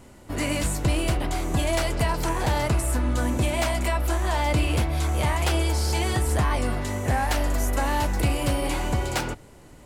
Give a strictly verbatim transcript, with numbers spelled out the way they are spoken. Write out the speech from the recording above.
Весь мир не говори со мной, не говори. Я исчезаю, раз, два, три.